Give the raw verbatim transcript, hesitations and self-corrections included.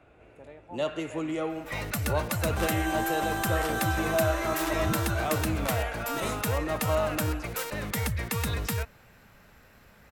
نقف اليوم وقفة نتذكر فيها أمرا عظيما ومقاما